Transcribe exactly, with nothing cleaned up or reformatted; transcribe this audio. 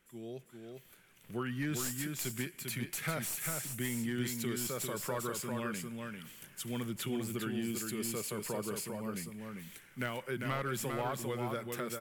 School. School. We're used, We're used to, be, to, to be, tests test being used being to assess to our progress, our progress in, learning. in learning. It's one of the tools, one of the that, tools are that are used to assess our progress, progress in learning. learning. Now, it now, matters it a lot whether that test